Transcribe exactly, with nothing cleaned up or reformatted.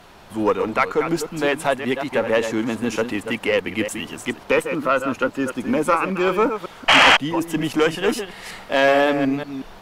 wurde. Und da können, müssten wir jetzt halt wirklich, da wäre es schön, wenn es eine Statistik gäbe, gibt es nicht. Es gibt bestenfalls eine Statistik Messerangriffe, und auch die ist ziemlich löchrig. Ähm,